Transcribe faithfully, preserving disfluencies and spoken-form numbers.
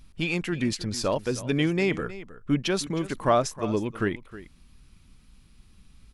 He introduced himself as the new neighbor who just moved across the little creek.